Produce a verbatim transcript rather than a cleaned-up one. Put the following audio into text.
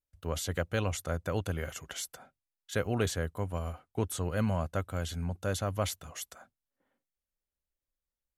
puhuttua sekä pelosta että uteliaisuudesta. Se ulisee kovaa, kutsuu emoa takaisin, mutta ei saa vastausta.